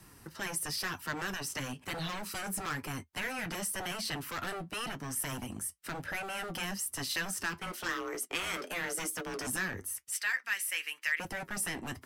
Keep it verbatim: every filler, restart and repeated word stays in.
place to shop for Mother's Day than Whole Foods Market. They're your destination for unbeatable savings. From premium gifts to show-stopping flowers and irresistible desserts. Start by saving thirty-three percent with